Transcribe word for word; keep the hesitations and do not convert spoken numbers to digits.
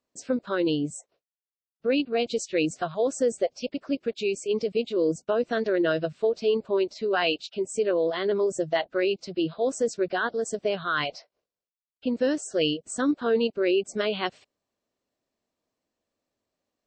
from ponies. Breed registries for horses that typically produce individuals both under and over fourteen point two age consider all animals of that breed to be horses regardless of their height. Conversely, some pony breeds may have